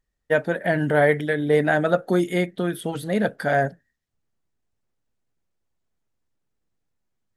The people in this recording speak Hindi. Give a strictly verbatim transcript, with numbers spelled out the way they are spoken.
या फिर एंड्रॉयड ले, लेना है, मतलब कोई एक तो सोच नहीं रखा है।